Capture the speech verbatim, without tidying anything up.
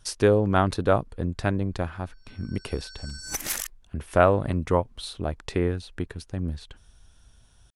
still mounted up, intending to have me kissed him, and fell in drops like tears because they missed.